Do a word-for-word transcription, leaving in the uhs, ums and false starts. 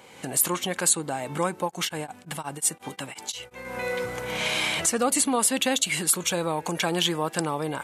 stručnjaka su da je broj pokušaja dvadeset puta veći. Svedoci smo sve češćih slučajeva okončanja života na ovaj način.